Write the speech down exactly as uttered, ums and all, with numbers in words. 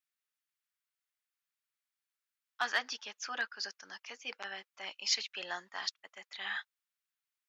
Az egyiket szórakozottan a kezébe vette, és egy pillantást vetett rá.